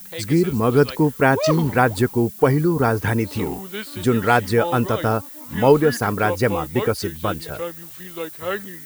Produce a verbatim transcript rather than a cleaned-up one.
गिर मगधको प्राचीन राज्यको पहिलो राजधानी थियो, जुन राज्य अन्ततः मौर्य साम्राज्यमा विकसित बन्छ।